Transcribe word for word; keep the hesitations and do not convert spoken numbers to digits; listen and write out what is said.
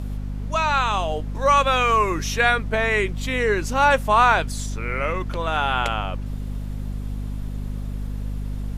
Wow, bravo, champagne, cheers, high five, slow clap.